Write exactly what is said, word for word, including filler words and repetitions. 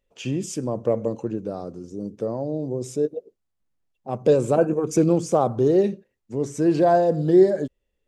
altíssima para banco de dados. Então, você, apesar de você não saber, você já é meio,